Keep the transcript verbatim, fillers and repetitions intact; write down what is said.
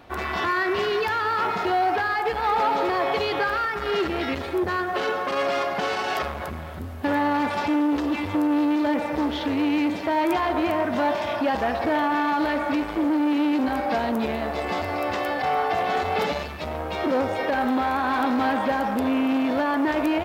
Они я все зовет на свидание весна. Распустилась пушистая верба, я дождалась весны наконец. Просто мама забыла навек.